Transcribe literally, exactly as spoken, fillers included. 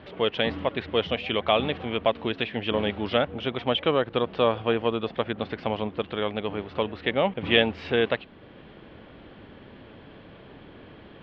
społeczeństwa, tych społeczności lokalnych. W tym wypadku jesteśmy w Zielonej Górze. Grzegorz Maćkowiak, doradca wojewody do spraw jednostek samorządu terytorialnego województwa lubuskiego, więc taki